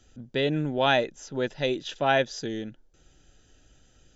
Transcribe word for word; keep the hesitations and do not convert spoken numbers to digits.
Ben White's with H five soon.